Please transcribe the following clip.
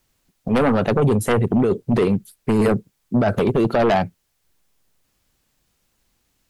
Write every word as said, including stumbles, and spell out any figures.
Nếu mà người ta có dừng xe thì cũng được, cũng tiện. Thì ờ, bà nghĩ thử coi là